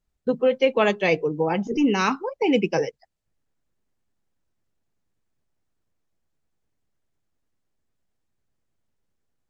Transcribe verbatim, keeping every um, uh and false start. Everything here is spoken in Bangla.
দুপুরেরটাই করা ট্রাই করবো, আর যদি না হয় তাহলে বিকালের।